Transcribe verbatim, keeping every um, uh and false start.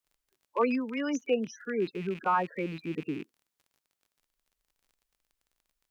Or are you really staying true to who God created you to be?